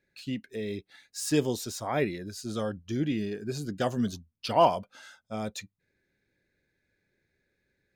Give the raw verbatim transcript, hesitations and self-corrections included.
keep a civil society. This is our duty. This is the government's job uh, to